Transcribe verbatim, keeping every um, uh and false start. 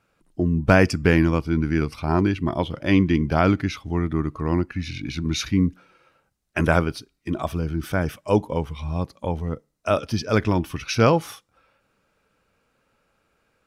om bij te benen wat er in de wereld gaande is. Maar als er één ding duidelijk is geworden door de coronacrisis, is het misschien, en daar hebben we het in aflevering vijf ook over gehad, over uh, het is elk land voor zichzelf.